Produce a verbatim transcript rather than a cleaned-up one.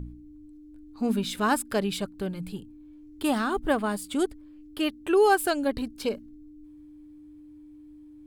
હું વિશ્વાસ કરી શકતો નથી કે આ પ્રવાસ જૂથ કેટલું અસંગઠિત છે.